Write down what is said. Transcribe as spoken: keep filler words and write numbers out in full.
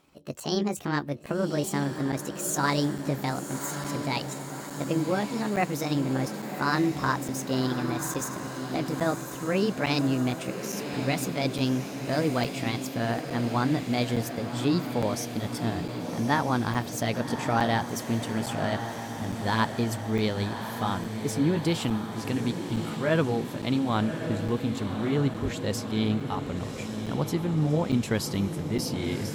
the team has come up with probably some of the most exciting developments to date. They've been working on representing the most fun parts of skiing in their system. They've developed three brand new metrics: progressive edging, early weight transfer, and one that measures the G-force in a turn. And that one, I have to say, I got to try it out this winter in Australia, and that is really fun. This new addition is going to be incredible for anyone who's looking to really push their skiing up a notch. Now, what's even more interesting for this year is